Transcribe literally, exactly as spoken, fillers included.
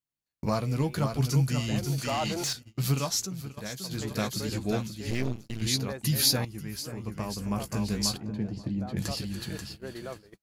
waren er ook rapporten die, die verrasten bedrijfsresultaten die gewoon heel illustratief zijn geweest voor bepaalde markttendensen in twintig drieëntwintig.